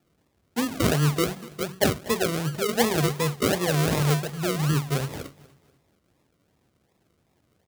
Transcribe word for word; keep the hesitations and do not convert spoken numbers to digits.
Intanto, l'effetto deve intervenire per creare la nuova del business.